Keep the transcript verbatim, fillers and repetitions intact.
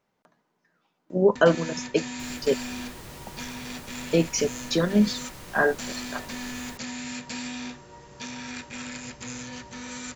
Hubo algunas ex excepciones al tratado.